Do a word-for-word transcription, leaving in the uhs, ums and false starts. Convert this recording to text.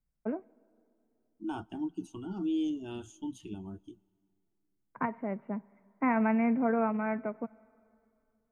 বলো। না, তেমন কিছু না, আমি আহ, শুনছিলাম আর কি। আচ্ছা আচ্ছা। হ্যাঁ মানে ধরো আমার তখন